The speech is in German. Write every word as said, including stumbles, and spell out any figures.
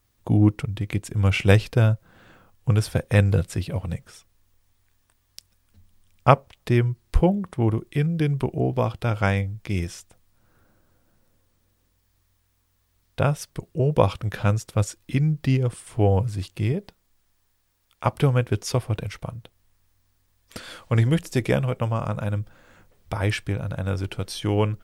gut und dir geht's immer schlechter und es verändert sich auch nichts. Ab dem Punkt, wo du in den Beobachter reingehst, das beobachten kannst, was in dir vor sich geht, ab dem Moment wird es sofort entspannt. Und ich möchte es dir gerne heute nochmal an einem Beispiel, an einer Situation